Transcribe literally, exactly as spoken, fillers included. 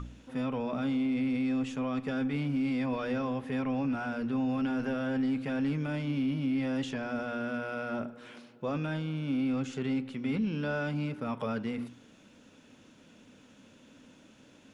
أن يشرك به ويغفر ما دون ذلك لمن يشاء ومن يشرك بالله فقد افترى